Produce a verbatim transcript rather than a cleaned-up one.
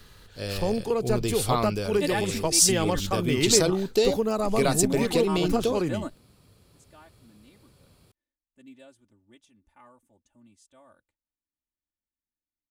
শঙ্করাচার্য হঠাৎ করে যখন স্বপ্নে আমার সামনে এলেন তখন আর আমার মুখে কোনো কথা সরেনি। Than he does with the rich and powerful Tony Stark.